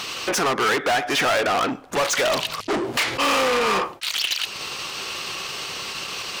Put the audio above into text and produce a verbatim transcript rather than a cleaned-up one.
And I'll be right back to try it on. Let's go.